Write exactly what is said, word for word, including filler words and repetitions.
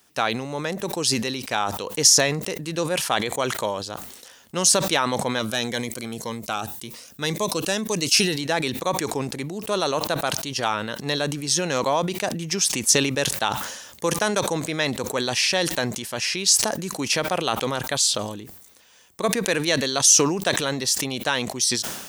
sta in un momento così delicato e sente di dover fare qualcosa. Non sappiamo come avvengano i primi contatti, ma in poco tempo decide di dare il proprio contributo alla lotta partigiana nella divisione orobica di Giustizia e Libertà, portando a compimento quella scelta antifascista di cui ci ha parlato Marcassoli. Proprio per via dell'assoluta clandestinità in cui si